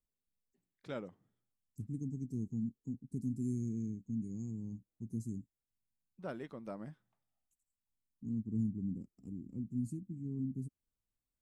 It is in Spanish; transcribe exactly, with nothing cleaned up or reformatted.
Claro. ¿Te explico un poquito cómo- cómo- qué tanto lle- conllevaba o qué hacía? Dale, contame. Bueno, por ejemplo, mira, al, al principio yo empecé.